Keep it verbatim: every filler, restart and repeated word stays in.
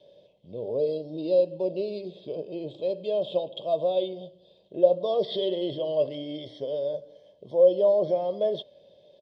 Noémie est boniche et fait bien son travail, là-bas chez les gens riches, voyant jamais